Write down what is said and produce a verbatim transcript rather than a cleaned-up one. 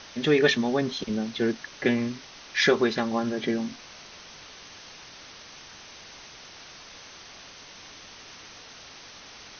研究一个什么问题呢？就是跟社会相关的这种。